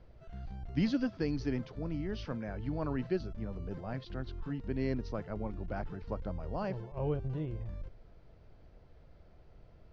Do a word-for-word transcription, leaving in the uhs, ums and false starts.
These are the things that in twenty years from now, you want to revisit. You know, the midlife starts creeping in. It's like, I want to go back and reflect on my life. Oh, O M D.